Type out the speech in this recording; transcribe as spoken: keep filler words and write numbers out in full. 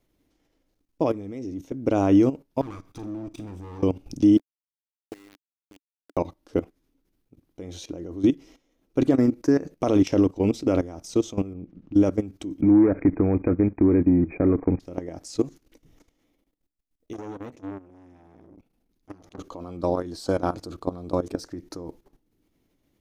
Poi nel mese di febbraio ho letto l'ultimo volo di Rock, penso si legga così. Praticamente parla di Sherlock Holmes da ragazzo, sono le avventu- lui ha scritto molte avventure di Sherlock Holmes da ragazzo e ovviamente non è Arthur Conan Doyle, Sir Arthur Conan Doyle che ha scritto